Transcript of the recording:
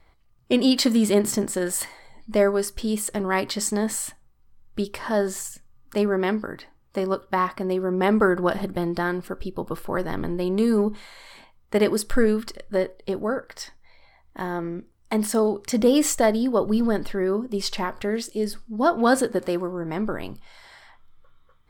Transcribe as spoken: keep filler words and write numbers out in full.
In each of these instances, there was peace and righteousness because they remembered. They looked back and they remembered what had been done for people before them, and they knew that it was proved that it worked. Um, and so today's study, what we went through, these chapters, is what was it that they were remembering?